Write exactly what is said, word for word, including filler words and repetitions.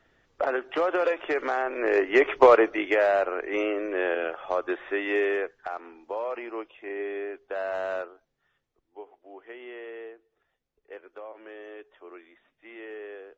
بله، جا داره که من یک بار دیگر این حادثه غمباری رو که در بحبوحه اقدام تروریستی